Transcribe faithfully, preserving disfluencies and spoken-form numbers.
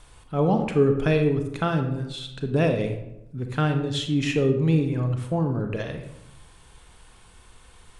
I want to repay with kindness today the kindness ye showed me on a former day.